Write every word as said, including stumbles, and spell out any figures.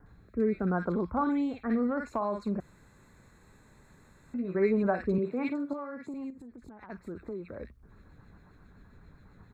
three from My Little Pony, and Reverse Falls from be raving about Jamie Phantom's horror scenes. It's my absolute favorite.